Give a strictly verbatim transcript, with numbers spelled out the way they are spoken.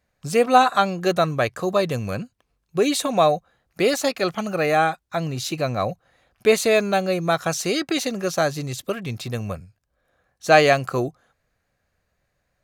जेब्ला आं गोदान बाइकखौ बायदोंमोन, बै समाव बे साइकेल फानग्राया आंनि सिगाङाव बेसेन नाङै माखासे बेसेन गोसा जिनिसफोर दिन्थिदोंमोन, जाय आंखौ